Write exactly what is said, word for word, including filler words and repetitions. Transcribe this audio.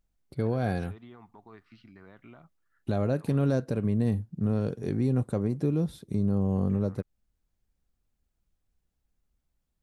Qué Pero la bueno. serie es un poco difícil de verla, La verdad pero que no bueno, la terminé. No, eh, vi unos capítulos y no, no la ya. terminé.